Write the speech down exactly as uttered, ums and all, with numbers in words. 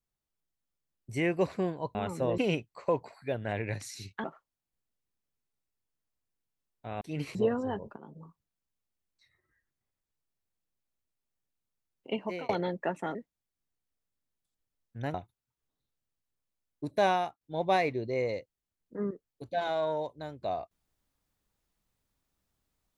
じゅうごふんおきそうなんです。に広告がなるらしい。あ、あ、気に需要があるからな。え、他はなんかさ、なんか、歌、モバイルで、うん、歌をなんか、